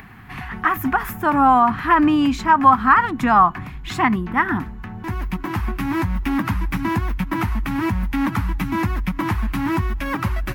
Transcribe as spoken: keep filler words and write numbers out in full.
از بس تو را همیشه و هر جا شنیدم.